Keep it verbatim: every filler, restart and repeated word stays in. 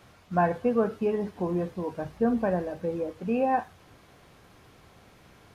Marthe Gautier descubrió su vocación para la pediatría